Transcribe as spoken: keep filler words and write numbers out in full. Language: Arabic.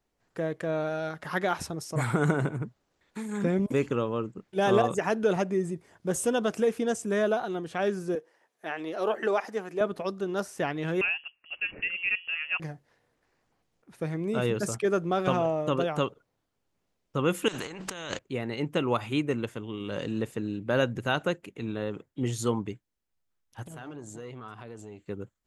ك ك كحاجه احسن الصراحه. فاهمني؟ فكرة برضه لا لا اه. اذي حد ولا حد يأذيني. بس انا بتلاقي في ناس اللي هي لا انا مش عايز يعني اروح لوحدي، فتلاقيها بتعض الناس يعني هي. فاهمني؟ في ايوه ناس صح. كده طب دماغها طب ضايعه. طب طب افرض انت، يعني انت الوحيد اللي في ال... اللي في البلد بتاعتك اللي مش زومبي، يا هتتعامل نهار ازاي أبيض. مع حاجة زي كده؟